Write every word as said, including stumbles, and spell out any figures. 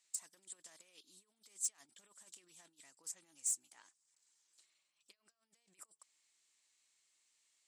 자금 조달에 이용되지 않도록 하기 위함이라고 설명했습니다. 이런 가운데 미국